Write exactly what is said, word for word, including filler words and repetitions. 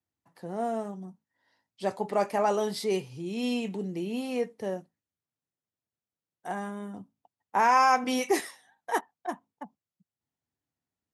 cama, já comprou aquela lingerie bonita. Ah. Ah, amiga.